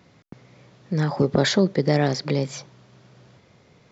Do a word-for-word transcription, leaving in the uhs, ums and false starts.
нахуй пошел пидарас блядь